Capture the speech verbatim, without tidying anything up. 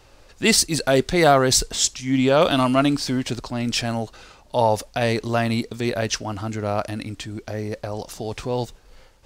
This is a P R S Studio, and I'm running through to the clean channel of a Laney V H one hundred R and into a L four twelve.